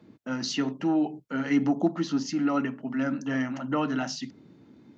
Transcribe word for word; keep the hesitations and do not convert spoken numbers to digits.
euh, surtout euh, et beaucoup plus aussi lors des problèmes, de, lors de la sécurité.